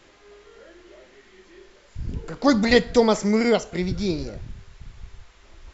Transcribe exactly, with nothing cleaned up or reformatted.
какой блядь thomas mraz привидение